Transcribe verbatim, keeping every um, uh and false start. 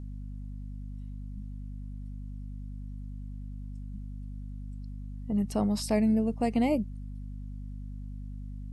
And it's almost starting to look like an egg.